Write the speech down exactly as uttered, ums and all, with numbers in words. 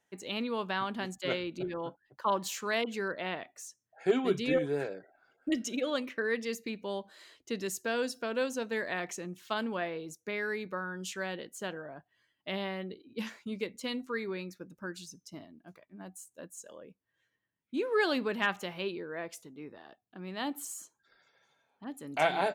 its annual Valentine's Day deal called Shred Your Ex. Who would deal, do that? The deal encourages people to dispose photos of their ex in fun ways, bury, burn, shred, et cetera. And you get ten free wings with the purchase of ten. Okay, and that's that's silly. You really would have to hate your ex to do that. I mean, that's that's intense. I, I,